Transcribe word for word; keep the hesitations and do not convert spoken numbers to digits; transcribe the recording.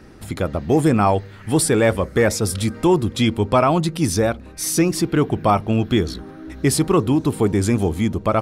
da Bovenal, você leva peças de todo tipo para onde quiser, sem se preocupar com o peso. Esse produto foi desenvolvido para